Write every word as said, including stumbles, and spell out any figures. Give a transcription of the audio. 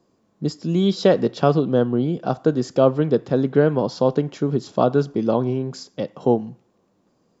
Mister Lee shared the childhood memory after discovering the telegram while sorting through his father's belongings at home